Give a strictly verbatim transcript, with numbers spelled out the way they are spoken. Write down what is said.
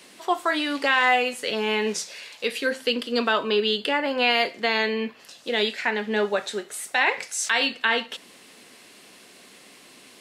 For you guys, and if you're thinking about maybe getting it, then you know you kind of know what to expect. I I